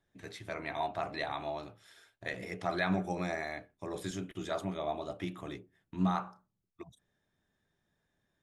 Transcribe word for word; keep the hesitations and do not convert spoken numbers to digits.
ci fermiamo, parliamo eh, e parliamo come, con lo stesso entusiasmo che avevamo da piccoli, ma